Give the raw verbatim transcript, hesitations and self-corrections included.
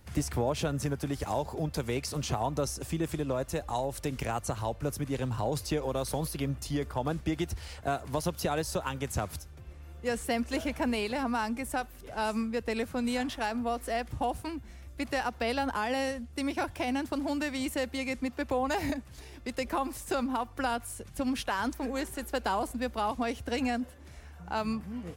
Die Squashern sind natürlich auch unterwegs und schauen, dass viele, viele Leute auf den Grazer Hauptplatz mit ihrem Haustier oder sonstigem Tier kommen. Birgit, äh, was habt ihr alles so angezapft? Ja, sämtliche Kanäle haben wir angezapft. Ähm, wir telefonieren, schreiben WhatsApp, hoffen. Bitte Appell an alle, die mich auch kennen von Hundewiese, Birgit mit Bebohne. Bitte kommt zum Hauptplatz, zum Stand vom U S C zweitausend. Wir brauchen euch dringend. Ähm,